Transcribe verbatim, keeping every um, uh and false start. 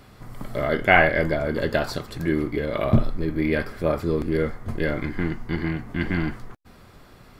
I got, I got, I got stuff to do. Yeah, uh, maybe I could fly a little here. Yeah, mm-hmm, mm-hmm, mm-hmm.